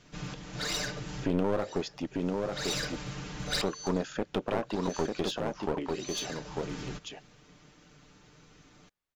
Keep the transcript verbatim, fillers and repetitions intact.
Finora questi, finora questi, alcun effetto pratico poiché sono fuori legge.